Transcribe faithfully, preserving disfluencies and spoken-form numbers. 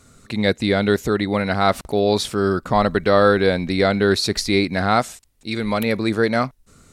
Looking at the under thirty-one and a half goals for Connor Bedard and the under sixty-eight and a half. Even money, I believe, right now.